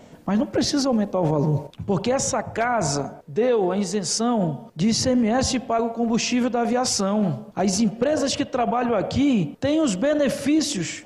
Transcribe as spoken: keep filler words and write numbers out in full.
Mas não precisa aumentar o valor, porque essa casa deu a isenção de I C M S para o combustível da aviação. As empresas que trabalham aqui têm os benefícios